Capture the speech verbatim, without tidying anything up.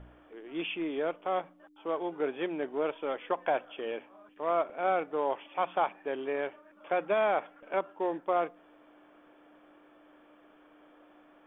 إشي يرتا سوا أوغرزم نقورسا شقات شير سوا أردو ساسح دلير خدا أبكم بارت